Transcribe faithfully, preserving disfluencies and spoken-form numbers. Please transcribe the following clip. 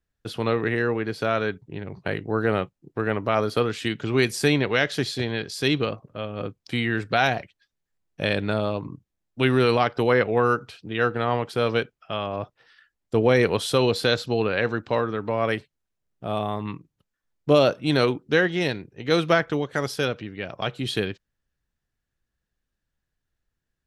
this one over here, we decided, you know, hey, we're gonna we're gonna buy this other shoot because we had seen it. We actually seen it at SEBA uh, a few years back, and um, we really liked the way it worked, the ergonomics of it, uh, the way it was so accessible to every part of their body. Um, but you know, there again, it goes back to what kind of setup you've got. Like you said, if